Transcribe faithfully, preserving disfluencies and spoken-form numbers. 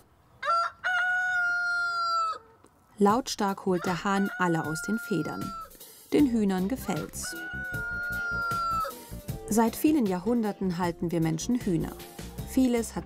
Lautstark holt der Hahn alle aus den Federn. Den Hühnern gefällt's. Seit vielen Jahrhunderten halten wir Menschen Hühner. Vieles hat